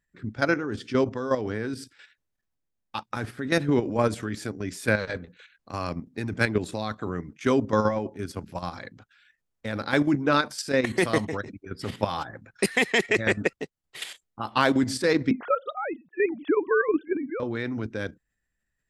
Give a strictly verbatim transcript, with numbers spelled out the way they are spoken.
competitor as Joe Burrow is, I, I forget who it was recently said um, in the Bengals locker room, Joe Burrow is a vibe. And I would not say Tom Brady is a vibe. And I would say because I think Joe Burrow is going to go in with that